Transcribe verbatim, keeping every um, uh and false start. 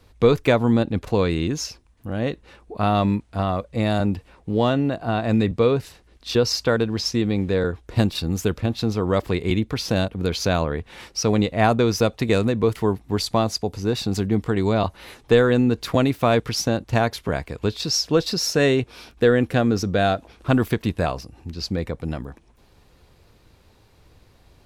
both government employees, right? Um, uh, and one, uh, and they both just started receiving their pensions. Their pensions are roughly eighty percent of their salary. So when you add those up together, they both were responsible positions. They're doing pretty well. They're in the twenty-five percent tax bracket. Let's just let's just say their income is about one hundred fifty thousand dollars. Just make up a number.